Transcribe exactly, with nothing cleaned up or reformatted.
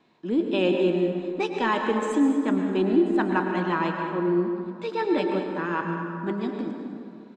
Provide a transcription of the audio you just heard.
หรือแอร์เย็นได้กลายเป็นสิ่งจำเป็นสำหรับหลายๆคนแต่ยังใดก็ตามมันยังเป็น